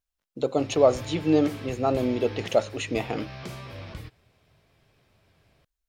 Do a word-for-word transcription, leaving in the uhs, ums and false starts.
dokończyła z dziwnym, nieznanym mi dotychczas uśmiechem.